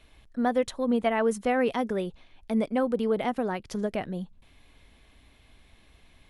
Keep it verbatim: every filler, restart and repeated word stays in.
Mother told me that I was very ugly and that nobody would ever like to look at me.